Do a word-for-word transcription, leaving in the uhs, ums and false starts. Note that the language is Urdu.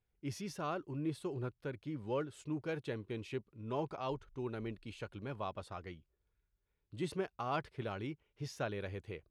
اسی سال انیس سو انہتر کی ورلڈ سنوکر چیمپئن شپ ناک آؤٹ ٹورنامنٹ کی شکل میں واپس آگئی، جس میں آٹھ کھلاڑی حصہ لے رہے تھے۔